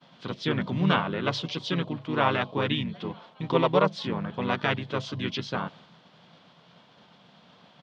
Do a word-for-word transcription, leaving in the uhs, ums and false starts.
Frazione comunale l'Associazione Culturale Acquarinto, in collaborazione con la Caritas Diocesana.